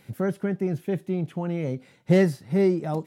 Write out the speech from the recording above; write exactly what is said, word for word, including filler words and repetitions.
First Corinthians fifteen twenty-eight, his, he, uh,